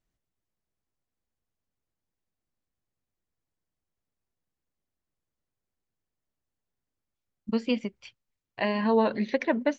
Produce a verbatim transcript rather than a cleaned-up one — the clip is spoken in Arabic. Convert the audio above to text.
بصي يا ستي، آه هو الفكرة بس